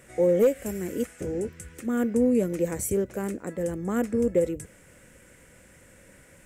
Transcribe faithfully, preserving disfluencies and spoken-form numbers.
Oleh karena itu, madu yang dihasilkan adalah madu dari